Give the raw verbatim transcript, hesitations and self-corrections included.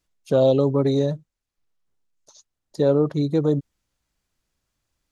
चलो बढ़िया है। चलो ठीक है भाई।